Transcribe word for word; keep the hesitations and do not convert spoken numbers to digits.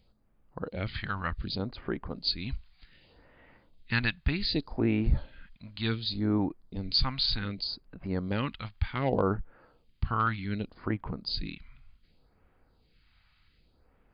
where F here represents frequency. And it basically gives you, in some sense, the amount of power per unit frequency.